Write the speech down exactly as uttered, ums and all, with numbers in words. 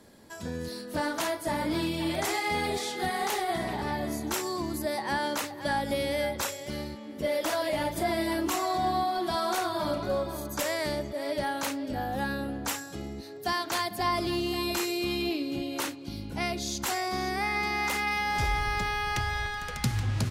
فقط علی عشق از روز اوله ولایت مولا گفته پیامبرم. فقط علی عشق